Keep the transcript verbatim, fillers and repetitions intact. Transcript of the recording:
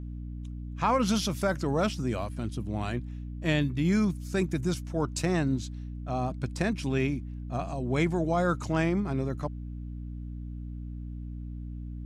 How does this affect the rest of the offensive line? And do you think that this portends uh, potentially uh, a waiver wire claim? I know there are a couple.